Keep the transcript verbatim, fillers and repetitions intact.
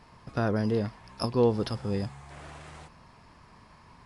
About around here. I'll go over the top of here.